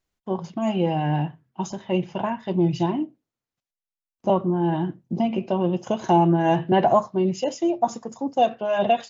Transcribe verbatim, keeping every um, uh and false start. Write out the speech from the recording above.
Volgens mij, uh, als er geen vragen meer zijn, dan uh, denk ik dat we weer teruggaan uh, naar de algemene sessie. Als ik het goed heb, uh, rechts